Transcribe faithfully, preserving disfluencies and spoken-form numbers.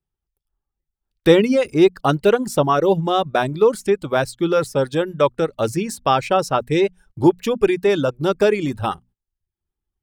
તેણીએ એક અંતરંગ સમારોહમાં બેંગ્લોર સ્થિત વેસ્ક્યુલર સર્જન ડૉક્ટર અઝીઝ પાશા સાથે ગુપચુપ રીતે લગ્ન કરી લીધાં.